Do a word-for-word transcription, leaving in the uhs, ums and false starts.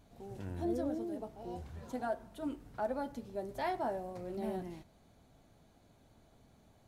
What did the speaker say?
음. 편의점에서도 해봤고 제가 좀 아르바이트 기간이 짧아요. 왜냐면 네네.